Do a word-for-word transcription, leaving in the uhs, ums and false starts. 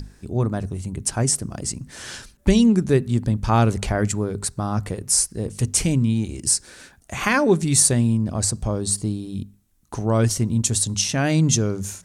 You automatically think it tastes amazing. Being that you've been part of the Carriageworks markets for ten years, how have you seen, I suppose, the growth in interest and change of